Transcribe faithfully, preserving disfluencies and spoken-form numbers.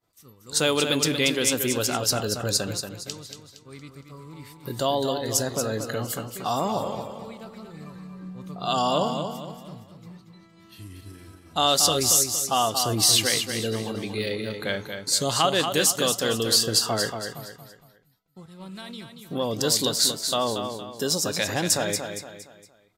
So it would have been too dangerous if he was outside of the prison. The doll looked exactly like his girlfriend. Oh. Oh. Oh, so he's oh, so he's straight. He doesn't want to be gay. Okay. So how did this go through lose his heart? Well, this looks oh, this looks like a hentai.